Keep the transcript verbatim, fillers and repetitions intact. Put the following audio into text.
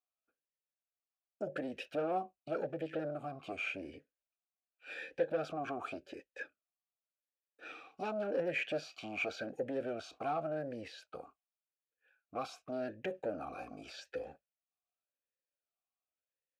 Ukrýt tělo je obvykle mnohem těžší. Tak vás můžou chytit. Já měl ale štěstí, že jsem objevil správné místo. Vlastně dokonalé místo.